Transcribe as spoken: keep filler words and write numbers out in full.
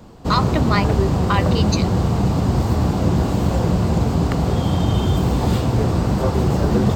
After Michael Archangel.